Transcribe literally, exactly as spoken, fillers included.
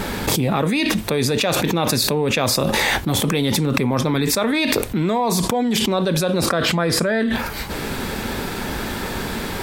арвит, то есть за час пятнадцать того часа наступления темноты можно молиться арвит, но запомни, что надо обязательно сказать Шма Исраэль